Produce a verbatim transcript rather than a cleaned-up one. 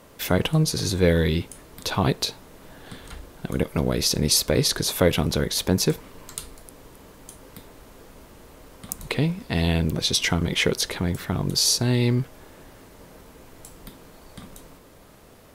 photons. This is very tight. And we don't want to waste any space because photons are expensive. Okay, and let's just try and make sure it's coming from the same